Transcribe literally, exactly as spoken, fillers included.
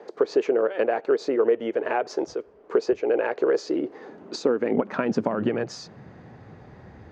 precision or, and accuracy, or maybe even absence of precision and accuracy, serving what kinds of arguments